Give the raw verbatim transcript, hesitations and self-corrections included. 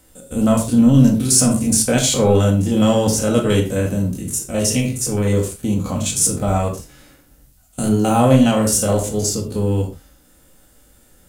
an afternoon and do something special and, you know, celebrate that. And it's, I think it's a way of being conscious about allowing ourselves also to